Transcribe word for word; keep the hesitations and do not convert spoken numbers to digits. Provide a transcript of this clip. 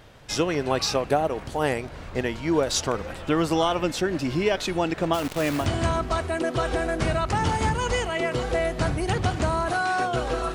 Brazilian like Salgado playing in a U S tournament. There was a lot of uncertainty. He actually wanted to come out and play in my